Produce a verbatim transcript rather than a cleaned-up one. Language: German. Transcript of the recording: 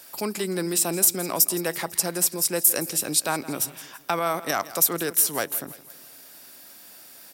grundlegenden Mechanismen, aus denen der Kapitalismus letztendlich entstanden ist. Aber ja, das würde jetzt zu weit führen.